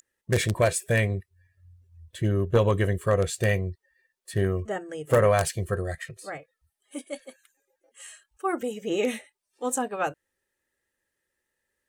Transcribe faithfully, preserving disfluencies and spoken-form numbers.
Mission Quest thing to Bilbo giving Frodo Sting to them leaving. Frodo asking for directions. Right. Poor baby. We'll talk about that.